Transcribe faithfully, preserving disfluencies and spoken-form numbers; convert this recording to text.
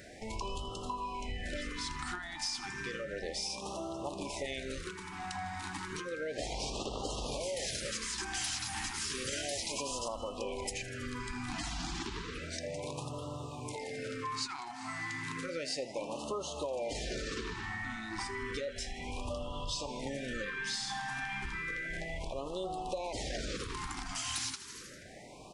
There's some crates. We can get over this lumpy thing. Into the robot. Oh, yes. See, now it's doing a lot more damage. So, as I said though, my first goal is get some minions. I don't need that many.